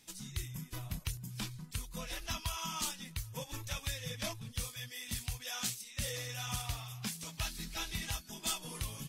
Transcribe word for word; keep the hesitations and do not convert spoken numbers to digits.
kirira tukole namanyi obutawere byokunyoma emirimu bya kirera tupatikanira kuba bulungi